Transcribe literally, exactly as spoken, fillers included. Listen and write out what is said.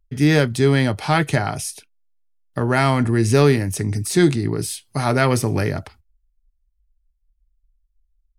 idea of doing a podcast around resilience and Kintsugi was, wow, that was a layup.